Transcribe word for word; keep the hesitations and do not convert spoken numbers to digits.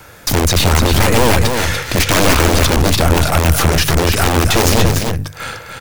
zwanzig Jahren verändert. Die Steuer haben sich noch nicht alle, alle vollständig amortisiert.